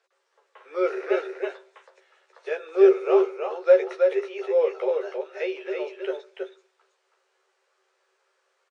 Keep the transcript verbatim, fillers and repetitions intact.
Murre. Den murra og verkte i hørtån hele natten.